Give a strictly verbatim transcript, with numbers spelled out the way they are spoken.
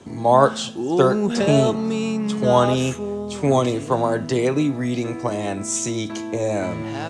March thirteenth, twenty twenty, from our daily reading plan, Seek Him.